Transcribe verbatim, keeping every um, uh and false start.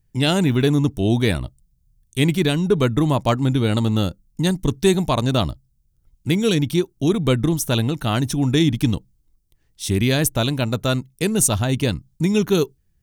ഞാൻ ഇവിടെ നിന്ന് പോവുകയാണ്. എനിക്ക് രണ്ട് ബെഡ്റൂം അപ്പാട്ട്മെന്റ് വേണമെന്ന് ഞാൻ പ്രത്യേകം പറഞ്ഞതാണ്, നിങ്ങൾ എനിക്ക് ഒരു ബെഡ്റൂം സ്ഥലങ്ങൾ കാണിച്ചുകൊണ്ടേയിരിക്കുന്നു. ശരിയായ സ്ഥലം കണ്ടെത്താൻ എന്നെ സഹായിക്കാൻ നിങ്ങൾക്ക്